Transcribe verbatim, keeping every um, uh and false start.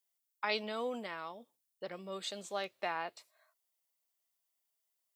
I know now that emotions like that